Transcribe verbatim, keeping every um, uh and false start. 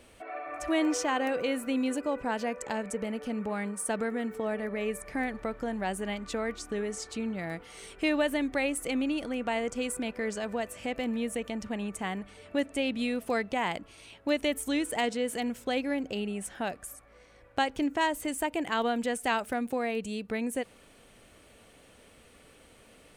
Twin Shadow is the musical project of Dominican-born, suburban Florida-raised, current Brooklyn resident George Lewis Junior, who was embraced immediately by the tastemakers of what's hip in music in twenty ten with debut Forget, with its loose edges and flagrant eighties hooks. But Confess, his second album just out from four A D, brings it